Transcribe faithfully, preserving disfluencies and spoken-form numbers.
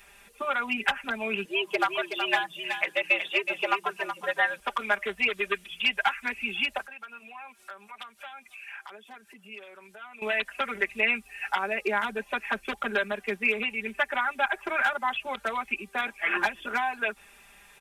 صورة وي احنا موجودين كما قلت لنا الدافع جديد كما قلت لنا السوق المركزية بجديد احنا في جي تقريبا معظم تانك على شهر سيدي رمضان ويكسروا الكلام على إعادة فتح السوق المركزية هذه اللي مسكرة عندها أكثر من أربع شهور توا في إطار الأشغال